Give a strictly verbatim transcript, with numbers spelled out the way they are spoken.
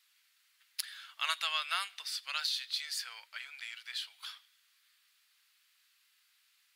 あなたはなんと素晴らしい人生を歩んでいるでしょうか。